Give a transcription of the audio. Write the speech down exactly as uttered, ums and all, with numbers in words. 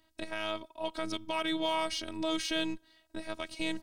They have all kinds of body wash and lotion. And they have like hand